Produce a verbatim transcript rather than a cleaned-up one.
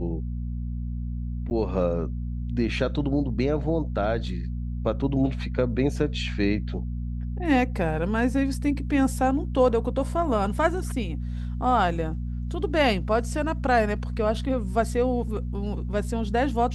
porra, deixar todo mundo bem à vontade, pra todo mundo ficar bem satisfeito. É, cara, mas aí você tem que pensar num todo, é o que eu tô falando. Faz assim, olha, tudo bem, pode ser na praia, né? Porque eu acho que vai ser, o- o- vai ser uns dez votos